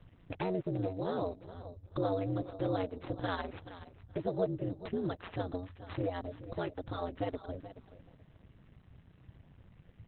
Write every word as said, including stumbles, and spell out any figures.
Anything in the world, glowing with delighted surprise, if it wouldn't be too much trouble, she added, quite apologetically.